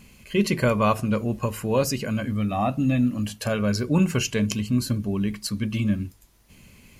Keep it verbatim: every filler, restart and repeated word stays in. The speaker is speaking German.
Kritiker warfen der Oper vor, sich einer überladenen und teilweise unverständlichen Symbolik zu bedienen.